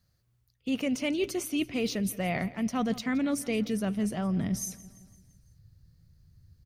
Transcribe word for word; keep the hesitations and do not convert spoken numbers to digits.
He continued to see patients there until the terminal stages of his illness.